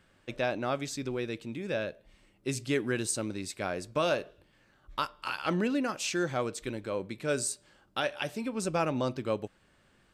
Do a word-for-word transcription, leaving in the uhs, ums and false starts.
like that. And obviously the way they can do that is get rid of some of these guys. But I, I'm really not sure how it's going to go, because I, I think it was about a month ago